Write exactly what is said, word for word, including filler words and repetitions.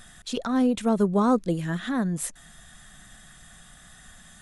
She eyed rather wildly her hands.